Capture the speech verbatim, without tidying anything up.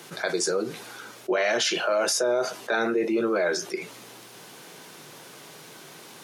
episode where she herself attended university.